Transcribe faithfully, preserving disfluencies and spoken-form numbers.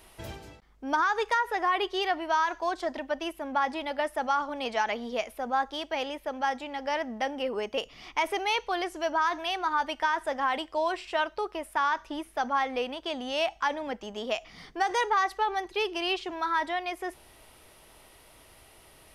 महाविकास आघाड़ी की रविवार को छत्रपति संभाजीनगर सभा होने जा रही है। सभा की पहली संभाजीनगर दंगे हुए थे। ऐसे में पुलिस विभाग ने महाविकास आघाड़ी को शर्तों के साथ ही सभा लेने के लिए अनुमति दी है, मगर भाजपा मंत्री गिरीश महाजन इस